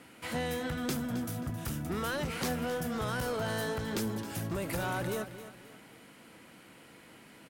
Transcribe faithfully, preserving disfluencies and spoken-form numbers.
My heaven, my land, my guardian.